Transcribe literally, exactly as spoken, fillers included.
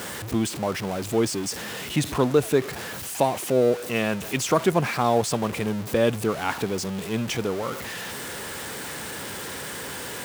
boost marginalized voices. He's prolific, thoughtful, and instructive on how someone can embed their activism into their work.